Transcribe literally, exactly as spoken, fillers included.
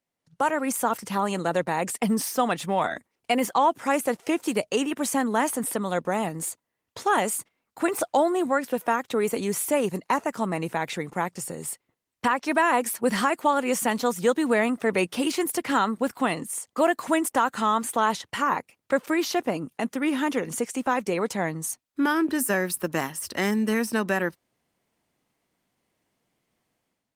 buttery soft Italian leather bags, and so much more. And is all priced at fifty to eighty percent less than similar brands. Plus, Quince only works with factories that use safe and ethical manufacturing practices. Pack your bags with high-quality essentials you'll be wearing for vacations to come with Quince. Go to quince.com slash pack for free shipping and three sixty-five day returns. Mom deserves the best, and there's no better